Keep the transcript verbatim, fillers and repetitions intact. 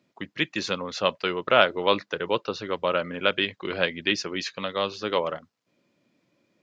Kuid briti sõnul saab ta juba praegu Valtteri Bottasega paremini läbi kui ühegi teise võistkonnakaaslasega varem.